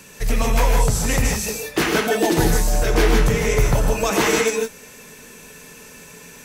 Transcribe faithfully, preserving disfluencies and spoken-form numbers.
They want my wrist, they want me dead. Open my head.